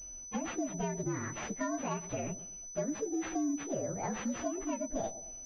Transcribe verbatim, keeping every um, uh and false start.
As he's building off, she calls after, "Don't you be saying two, else you can't have a pick."